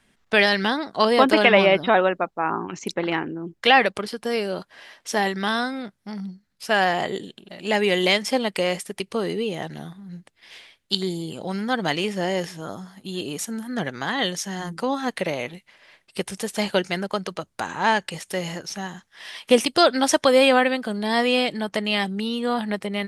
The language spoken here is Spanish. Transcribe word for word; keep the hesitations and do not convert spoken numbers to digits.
Pero el man odia a Ponte todo el que le haya hecho mundo. algo al papá, así peleando. Claro, por eso te digo. O sea, el man, mm, o sea, l- la violencia en la que este tipo vivía, ¿no? Y uno normaliza eso. Y eso no es normal. O sea, ¿cómo vas a creer que tú te estés golpeando con tu papá? Que estés, o sea, que el tipo no se podía llevar bien con nadie, no tenía amigos, no tenía